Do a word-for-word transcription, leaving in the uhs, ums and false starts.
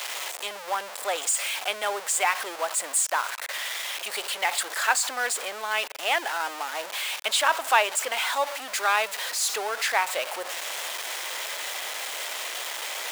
in one place and know exactly what's in stock. You can connect with customers inline and online, and Shopify, it's going to help you drive store traffic with